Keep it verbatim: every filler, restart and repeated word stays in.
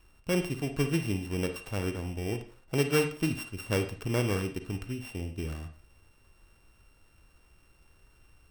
Plentiful provisions were next carried on board, and a great feast was held to commemorate the completion of the ark.